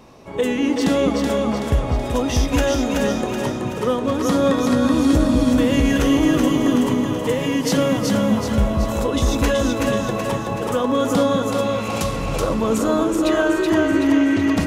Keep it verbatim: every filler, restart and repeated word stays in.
Ey can, hoş geldin Ramazan'ın meyru. Ey can, hoş geldin Ramazan, Ramazan geldi.